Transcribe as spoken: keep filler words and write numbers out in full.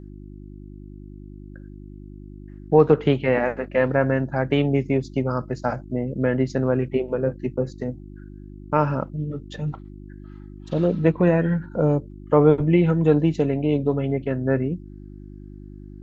वो तो ठीक है यार, कैमरामैन था, टीम भी थी उसकी वहां पे साथ में, मेडिसिन वाली टीम अलग थी फर्स्ट टाइम। हाँ हाँ। अच्छा। चलो देखो यार, प्रोबेबली हम जल्दी चलेंगे, एक दो महीने के अंदर ही।